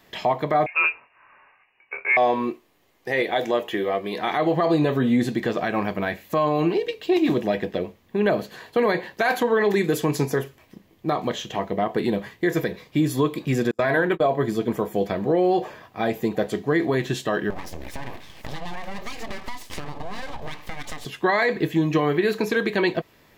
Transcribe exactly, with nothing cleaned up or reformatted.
talk about um hey, I'd love to. I mean, I, I will probably never use it because I don't have an iPhone. Maybe Katie would like it though. Who knows? So anyway, that's where we're gonna leave this one since there's not much to talk about. But you know, here's the thing. He's looking he's a designer and developer, he's looking for a full-time role. I think that's a great way to start your subscribe if you enjoy my videos. Consider becoming a